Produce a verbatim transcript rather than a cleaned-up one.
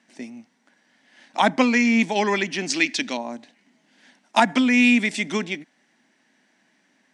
thing. I believe all religions lead to God. I believe if you're good, you're